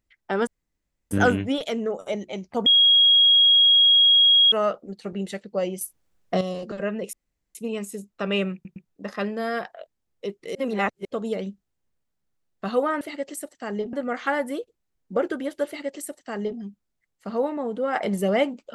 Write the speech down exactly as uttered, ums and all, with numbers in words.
انا بس امم. قصدي انه ال- الطبيعه متربيين بشكل كويس. آه، جربنا experiences تمام. دخلنا انمي العادي طبيعي. فهو عن في حاجات لسه بتتعلمها المرحله دي، برضو بيفضل في حاجات لسه بتتعلمها. فهو موضوع الزواج